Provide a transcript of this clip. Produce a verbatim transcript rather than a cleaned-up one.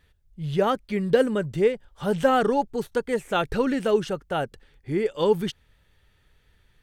या किंडलमध्ये हजारो पुस्तके साठवली जाऊ शकतात हे अविश्